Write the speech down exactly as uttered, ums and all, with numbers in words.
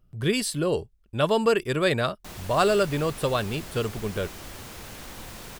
గ్రీస్లో November ఇరవైన బాలల దినోత్సవాన్ని జరుపుకుంటారు.